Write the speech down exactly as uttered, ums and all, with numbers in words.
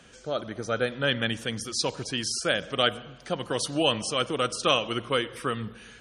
partly because I don't know many things that Socrates said, but I've come across one, so I thought I'd start with a quote from